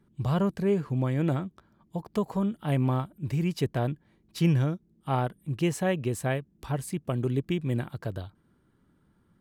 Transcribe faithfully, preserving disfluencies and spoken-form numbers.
ᱵᱷᱟᱨᱚᱛ ᱨᱮ ᱦᱩᱢᱟᱭᱩᱱᱟᱜ ᱚᱠᱛᱚ ᱠᱷᱚᱱ ᱟᱭᱢᱟ ᱫᱷᱤᱨᱤᱪᱮᱛᱟᱱ ᱪᱤᱱᱦᱟᱹ ᱟᱨ ᱜᱮᱥᱟᱭ ᱜᱮᱥᱟᱭ ᱯᱷᱟᱨᱥᱤ ᱯᱟᱱᱰᱩᱞᱤᱯᱤ ᱢᱮᱱᱟᱜ ᱟᱠᱟᱫᱟ ᱾